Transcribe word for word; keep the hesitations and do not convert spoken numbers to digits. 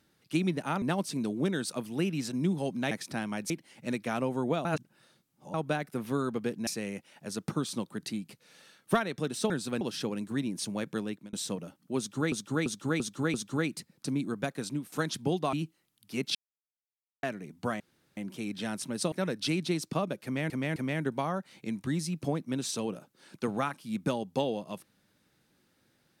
Gave me the honor announcing the winners of Ladies in New Hope Night next time I'd say it, and it got over well. I'll back the verb a bit and say as a personal critique. Friday, I played a Soldiers of a show at Ingredients in White Bear Lake, Minnesota. Was great, was great, was great, was great, was great to meet Rebecca's new French bulldog. Get you Saturday, Brian and K. Johnson. Myself out at J J's Pub at Command, Command, Commander Bar in Breezy Point, Minnesota. The Rocky Balboa of